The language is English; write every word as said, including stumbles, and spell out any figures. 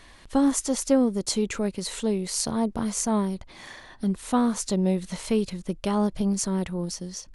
Faster still the two troikas flew side by side, and faster moved the feet of the galloping side horses.